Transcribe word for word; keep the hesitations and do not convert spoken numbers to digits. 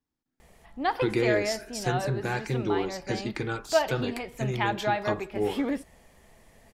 Nothing serious, you know, sends him back indoors because he cannot stomach any mention of war. He was